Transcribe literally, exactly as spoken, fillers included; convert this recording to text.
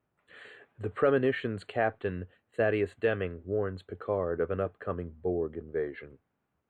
The Premonition's captain, Thaddeus Deming, warns Picard of an upcoming Borg invasion.